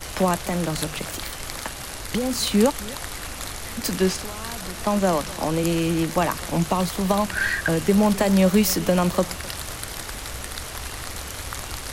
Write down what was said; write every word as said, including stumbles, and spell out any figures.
pour atteindre leurs objectifs. Bien sûr, de soi de temps à autre. On est, voilà, on parle souvent euh, des montagnes russes d'un entrepreneur.